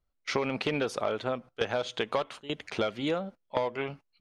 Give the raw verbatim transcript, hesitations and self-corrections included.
Schon im Kindesalter beherrschte Gottfried Klavier, Orgel,